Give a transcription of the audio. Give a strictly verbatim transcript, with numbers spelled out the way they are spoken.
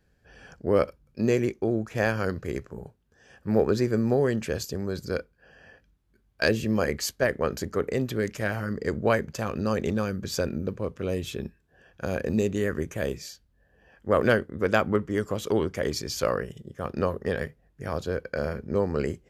were nearly all care home people. And what was even more interesting was that, as you might expect, once it got into a care home, it wiped out ninety-nine percent of the population uh, in nearly every case. Well, no, but that would be across all the cases, sorry. You can't, not, you know, be hard to uh, normally